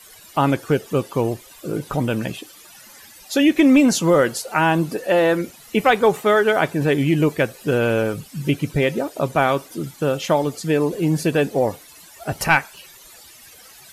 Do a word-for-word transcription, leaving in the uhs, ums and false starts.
unequivocal uh, condemnation. So you can mince words, and um, if I go further, I can say you look at the Wikipedia about the Charlottesville incident or attack.